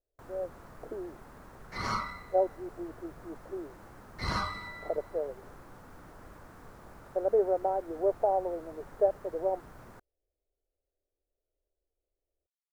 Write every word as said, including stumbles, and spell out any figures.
T, L G B T Q P pedophilia. And let me remind you, we're following in the steps of the Roman